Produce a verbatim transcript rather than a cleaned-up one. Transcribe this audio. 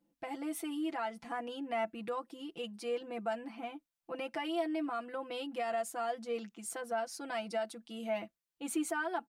पहले से ही राजधानी नेपिडो की एक जेल में बंद हैं। उन्हें कई अन्य मामलों में ग्यारह साल जेल की सजा सुनाई जा चुकी है। इसी साल